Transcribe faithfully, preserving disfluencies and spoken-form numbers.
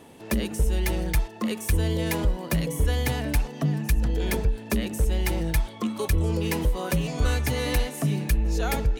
Excellent, excellent, excellent, mm, excellent. You go put me for emergency. Shorty.